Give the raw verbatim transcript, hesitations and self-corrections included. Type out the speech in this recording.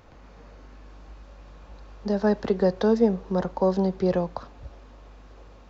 давай приготовим морковный пирог